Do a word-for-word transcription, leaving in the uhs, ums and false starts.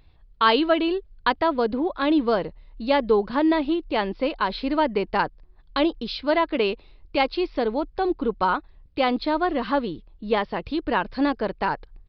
आईवडील आता वधू आणि वर या दोघांनाही त्यांचे आशीर्वाद देतात आणि ईश्वराकडे त्याची सर्वोत्तम कृपा त्यांच्यावर रहावी यासाठी प्रार्थना करतात.